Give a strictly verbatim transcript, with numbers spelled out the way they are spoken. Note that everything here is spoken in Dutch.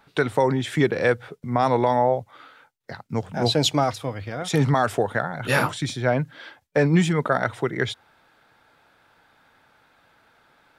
telefonisch via de app, maandenlang al. Ja, nog, ja, nog, sinds maart vorig jaar. Sinds maart vorig jaar, eigenlijk, ja. om precies te zijn. En nu zien we elkaar eigenlijk voor het eerst